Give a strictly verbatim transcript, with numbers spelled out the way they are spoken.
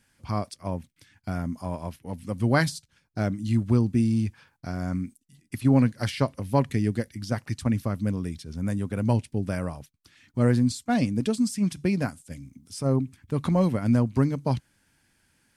part of um, of, of, of the West, um, you will be, um, if you want a, a shot of vodka, you'll get exactly twenty-five milliliters, and then you'll get a multiple thereof. Whereas in Spain, there doesn't seem to be that thing. So they'll come over and they'll bring a bottle